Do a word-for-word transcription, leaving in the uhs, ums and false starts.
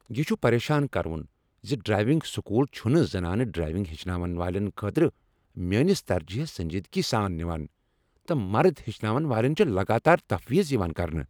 یہ چھ پریشان کرٕوُن ز ڈرائیونگ سکول چھنہٕ زنانہٕ ڈرائیونگ ہیٚچھناون والین خٲطرٕ میٲنس ترجیحس سنجیدگی سان نوان، تہٕ مرد ہیٚچھناون والین چھ لگاتار تفویض یوان کرنہٕ۔